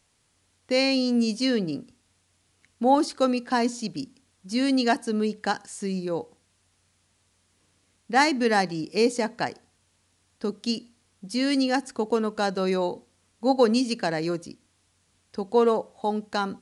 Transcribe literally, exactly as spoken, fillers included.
定員にじゅうにん。申し込み開始日じゅうにがつむいか水曜。ライブラリー英社会。時じゅうにがつここのか土曜、ごごにじからよじ。ところ本館。